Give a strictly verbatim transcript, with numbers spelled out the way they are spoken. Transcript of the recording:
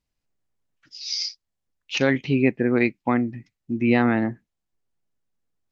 चल ठीक है, तेरे को एक पॉइंट दिया मैंने।